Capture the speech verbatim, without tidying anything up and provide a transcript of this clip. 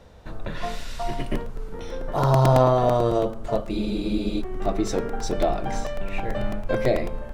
Uh, puppy... Puppies, so, so dogs. Sure. Okay.